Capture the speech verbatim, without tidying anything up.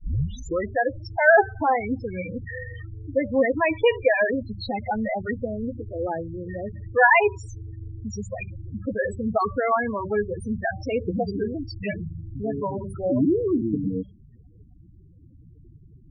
Like, that is terrifying to me. Like, where'd my kid go? You have to check on everything because they're lying in there. Right? It's just like, put some Velcro on him, or what is it, some duct tape? It's just, yeah. That's all cool.